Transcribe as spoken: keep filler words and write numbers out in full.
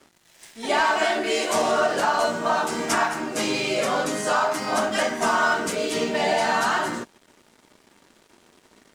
Ja, wenn wir Urlaub machen, packen wir uns Socken und dann fahren wir